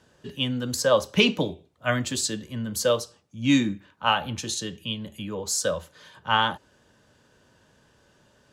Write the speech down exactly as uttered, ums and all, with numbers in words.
in themselves. People are interested in themselves. You are interested in yourself. Uh,